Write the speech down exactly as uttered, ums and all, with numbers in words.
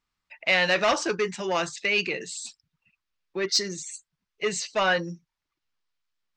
And I've also been to Las Vegas, which is is fun.